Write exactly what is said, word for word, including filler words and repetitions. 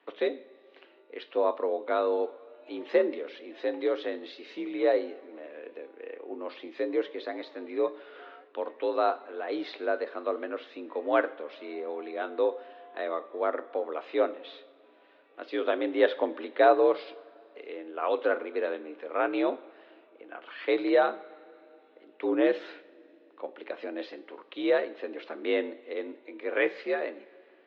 Esto ha provocado incendios, incendios en Sicilia y eh, unos incendios que se han extendido por toda la isla, dejando al menos cinco muertos y obligando a evacuar poblaciones. Han sido también días complicados en la otra ribera del Mediterráneo, en Argelia, en Túnez, complicaciones en Turquía, incendios también en Grecia, en